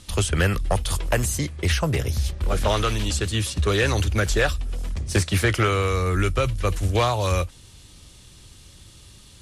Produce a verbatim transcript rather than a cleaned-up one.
Autre semaine entre Annecy et Chambéry. Référendum d'initiative citoyenne en toute matière. C'est ce qui fait que le, le peuple va pouvoir... Euh